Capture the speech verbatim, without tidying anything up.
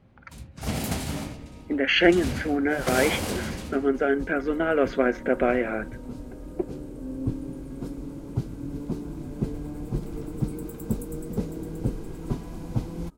In der Schengen-Zone reicht es, wenn man seinen Personalausweis dabei hat.